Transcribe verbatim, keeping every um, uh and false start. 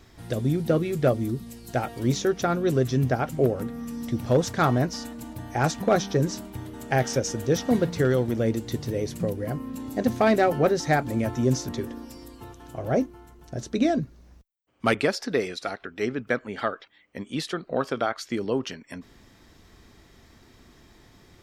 w w w dot research on religion dot org to post comments, ask questions, access additional material related to today's program, and to find out what is happening at the Institute. All right, let's begin. My guest today is Doctor David Bentley Hart, an Eastern Orthodox theologian and